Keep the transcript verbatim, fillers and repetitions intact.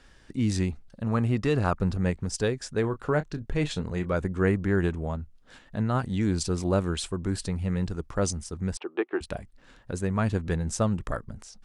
easy, and when he did happen to make mistakes, they were corrected patiently by the gray-bearded one, and not used as levers for boosting him into the presence of Mister Bickersdyke, as they might have been in some departments.